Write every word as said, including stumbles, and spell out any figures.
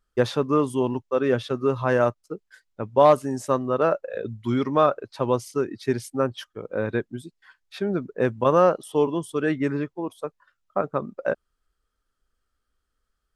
yaşadığı zorlukları, yaşadığı hayatı e, bazı insanlara e, duyurma çabası içerisinden çıkıyor e, rap müzik. Şimdi e, bana sorduğun soruya gelecek olursak kankam